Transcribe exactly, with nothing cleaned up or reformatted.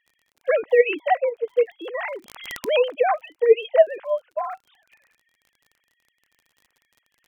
From thirty-second to sixty-ninth, May dropped thirty-seven full spots.